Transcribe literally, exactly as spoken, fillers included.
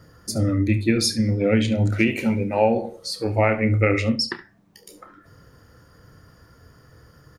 It's ambiguous in the original Greek and in all surviving versions.